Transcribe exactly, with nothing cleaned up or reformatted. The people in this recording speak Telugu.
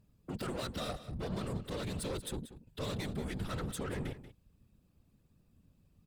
తరువాత బొమ్మను తొలగించవచ్చు. తొలగింపు విధానం చూడండి.